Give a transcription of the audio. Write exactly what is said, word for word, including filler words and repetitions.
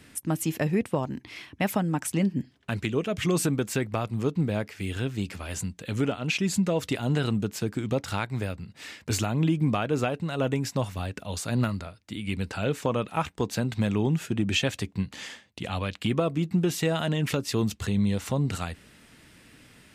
ist massiv erhöht worden. Mehr von Max Linden. Ein Pilotabschluss im Bezirk Baden-Württemberg wäre wegweisend. Er würde anschließend auf die anderen Bezirke übertragen werden. Bislang liegen beide Seiten allerdings noch weit auseinander. Die I G Metall fordert acht Prozent mehr Lohn für die Beschäftigten. Die Arbeitgeber bieten bisher eine Inflationsprämie von drei.